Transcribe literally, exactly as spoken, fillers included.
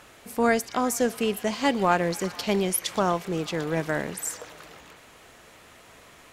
The forest also feeds the headwaters of Kenya's twelve major rivers.